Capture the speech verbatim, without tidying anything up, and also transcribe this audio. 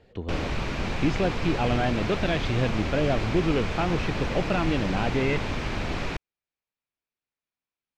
Výsledky, ale najmä doterajší herný prejav vzbudzuje fanúšikov oprávnené nádeje,